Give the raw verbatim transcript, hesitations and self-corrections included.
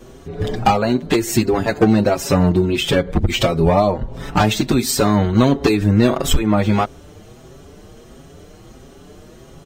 Além de ter sido uma recomendação do Ministério Público Estadual, a instituição não teve nem a sua imagem